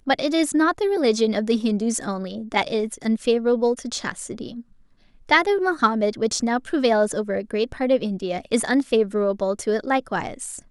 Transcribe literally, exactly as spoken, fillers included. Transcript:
But it is not the religion of the Hindus only that is unfavorable to chastity. That of Muhammad, which now prevails over a great part of India, is unfavorable to it likewise.